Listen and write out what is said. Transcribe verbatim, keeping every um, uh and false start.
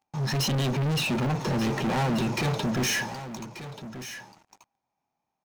Voici les lignes suivantes avec la de Kurt Busch.